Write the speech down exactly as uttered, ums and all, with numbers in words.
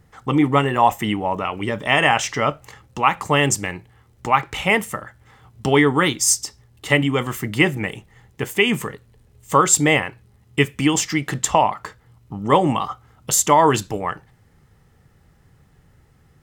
Let me run it off for you all, though. We have Ad Astra, BlacKkKlansman, Black Panther, Boy Erased, Can You Ever Forgive Me, The Favorite, First Man, If Beale Street Could Talk, Roma, A Star Is Born.